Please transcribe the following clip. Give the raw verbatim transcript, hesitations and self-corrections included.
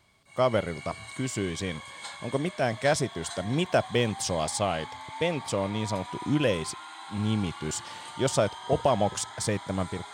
kaverilta kysyisin, onko mitään käsitystä, mitä benzoa sait? Benzo on niin sanottu yleisnimitys. Jos sait Opamox seitsemän pilkku